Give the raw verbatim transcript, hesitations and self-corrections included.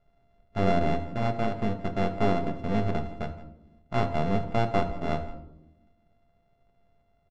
Mielestäni päätäisiin sitä koulutuksen yhdessä. Alkaa myös tapahtua.